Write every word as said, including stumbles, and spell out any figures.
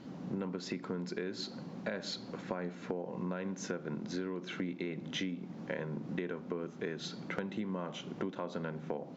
Number sequence is S five four nine seven zero three eight G and date of birth is twentieth of March two thousand four.